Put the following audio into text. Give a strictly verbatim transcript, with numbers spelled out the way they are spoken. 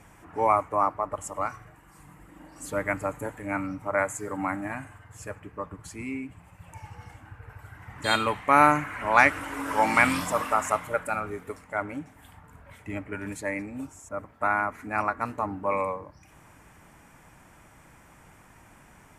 ruko atau apa terserah, sesuaikan saja dengan variasi rumahnya, siap diproduksi. Jangan lupa like, komen, serta subscribe channel YouTube kami di Mebel Indonesia ini, serta nyalakan tombol